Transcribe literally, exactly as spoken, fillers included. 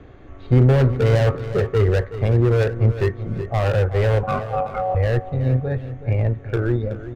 Keyboard layouts with a rectangular enter key are available in American English and Korean.